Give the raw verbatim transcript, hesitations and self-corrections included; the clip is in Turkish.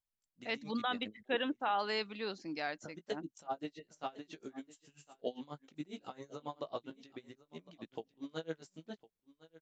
Evet, Dediğim gibi bundan bir yani bu çıkarım sağlayabiliyorsun tabii gerçekten. tabii sadece sadece ölümsüz olmak gibi değil, aynı zamanda az önce belirttiğim gibi toplumlar arasında